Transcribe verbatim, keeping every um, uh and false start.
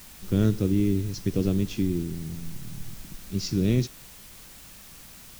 canto ali respeitosamente em silêncio.